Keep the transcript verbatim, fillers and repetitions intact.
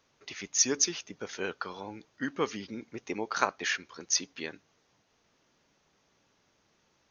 identifiziert sich die Bevölkerung überwiegend mit demokratischen Prinzipien.